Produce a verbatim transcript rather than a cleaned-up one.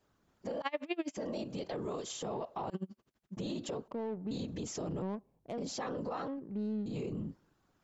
The library recently did a roadshow on Djoko Wibisono and Shangguan Liuyun.